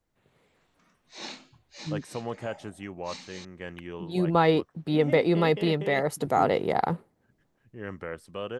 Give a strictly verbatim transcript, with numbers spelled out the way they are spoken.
Like someone catches you watching and you'll You like, might look... be embar- you might be embarrassed about it, yeah. You're embarrassed about it?